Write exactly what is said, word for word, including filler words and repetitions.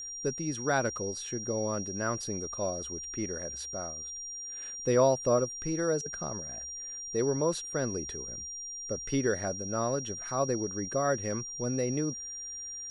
that these radicals should go on denouncing the cause which Peter had espoused. They all thought of Peter as a comrade. They were most friendly to him. But Peter had the knowledge of how they would regard him when they knew